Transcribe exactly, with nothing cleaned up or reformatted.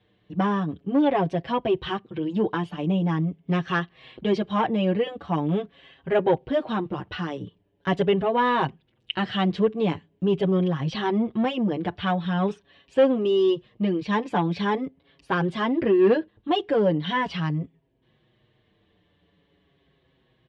บ้างเมื่อเราจะเข้าไปพักหรืออยู่อาศัยในนั้นนะคะโดยเฉพาะในเรื่องของระบบเพื่อความปลอดภัยอาจจะเป็นเพราะว่าอาคารชุดเนี่ยมีจำนวนหลายชั้นไม่เหมือนกับทาวน์เฮาส์ซึ่งมีหนึ่งชั้นสองชั้นสามชั้นหรือไม่เกินห้าชั้น